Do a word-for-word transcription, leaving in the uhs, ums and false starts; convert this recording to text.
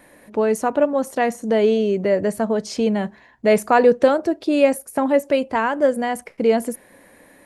Pois só para mostrar isso daí, de- dessa rotina da escola e o tanto que as- são respeitadas, né, as crianças